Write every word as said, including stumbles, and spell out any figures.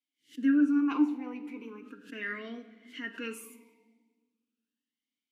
There was one that was really pretty, like the barrel had this